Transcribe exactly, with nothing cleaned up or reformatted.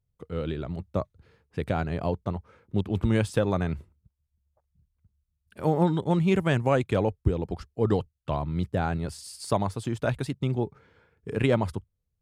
öljyllä, mutta sekään ei auttanut. Mutta mut myös sellainen, on, on, on hirveän vaikea loppujen lopuksi odottaa mitään, ja samasta syystä ehkä sitten niinku riemastut